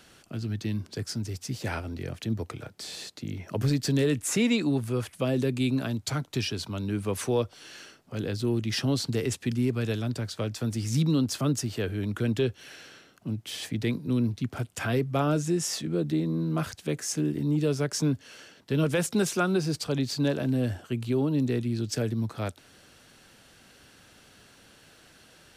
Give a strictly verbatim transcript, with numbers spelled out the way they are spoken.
Also mit den sechsundsechzig Jahren, die er auf dem Buckel hat. Die oppositionelle C D U wirft Weil dagegen ein taktisches Manöver vor, weil er so die Chancen der S P D bei der Landtagswahl zweitausendsiebenundzwanzig erhöhen könnte. Und wie denkt nun die Parteibasis über den Machtwechsel in Niedersachsen? Der Nordwesten des Landes ist traditionell eine Region, in der die Sozialdemokraten